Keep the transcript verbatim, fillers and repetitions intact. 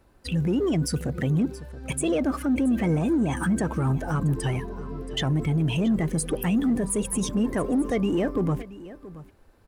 Slowenien zu verbringen? Erzähl ihr doch von dem Valhalla Underground Abenteuer. Schau mit deinem Helm, da wirst du hundertsechzig Meter unter die Erdoberfläche.